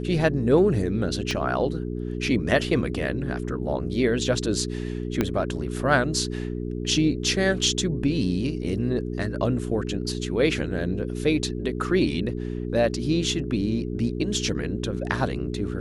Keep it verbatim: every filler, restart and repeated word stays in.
She had known him as a child. She met him again after long years, just as she was about to leave France. She chanced to be in an unfortunate situation, and fate decreed that he should be the instrument of adding to her